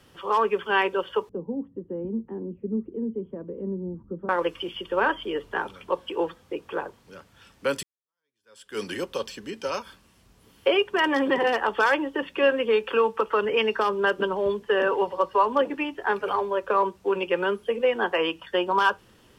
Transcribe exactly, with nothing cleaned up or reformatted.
Vooral gevraagd of ze op de hoogte zijn en genoeg inzicht hebben in hoe gevaarlijk die situatie is daar, op die oversteekplaats. Ja. Bent u ervaringsdeskundige op dat gebied daar? Ik ben een uh, ervaringsdeskundige. Ik loop van de ene kant met mijn hond uh, over het wandelgebied en van de andere kant woon ik in Münstergeleen en rijd ik regelmatig